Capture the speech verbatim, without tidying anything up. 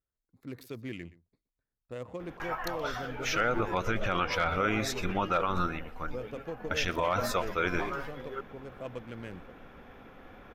فلکسیبیلیم. شاید به خاطر کلانشهرهایی است که ما در آن زندگی می‌کنیم و شباهت ساختاری داریم.